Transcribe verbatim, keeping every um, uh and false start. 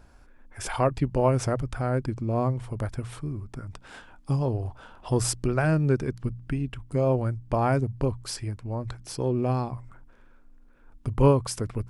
His hearty boy's appetite did long for better food, and oh, how splendid it would be to go and buy the books he had wanted so long. The books that would